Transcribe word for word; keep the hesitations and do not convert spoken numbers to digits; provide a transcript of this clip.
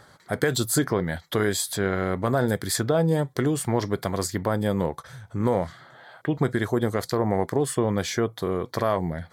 Опять же, циклами. То есть банальное приседание плюс, может быть, там разгибание ног. Но тут мы переходим ко второму вопросу насчет травмы.